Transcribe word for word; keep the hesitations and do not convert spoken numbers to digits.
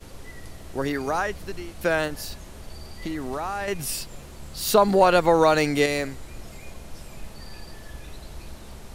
where he rides the defense, he rides somewhat of a running game.